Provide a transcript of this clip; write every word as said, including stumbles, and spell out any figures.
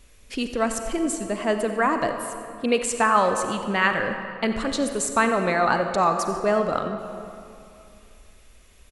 He thrusts pins through the heads of rabbits. He makes fowls eat matter, and punches the spinal marrow out of dogs with whalebone.